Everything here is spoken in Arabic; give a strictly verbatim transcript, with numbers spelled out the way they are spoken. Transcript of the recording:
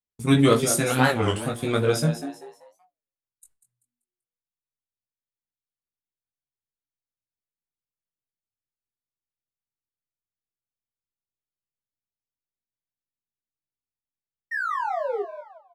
المفروض بيبقى في سينما موجودة في المدرسة.